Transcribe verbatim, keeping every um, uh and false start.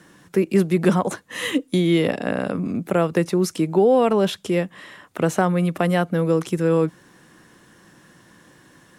ты избегал. И э, про вот эти узкие горлышки, про самые непонятные уголки твоего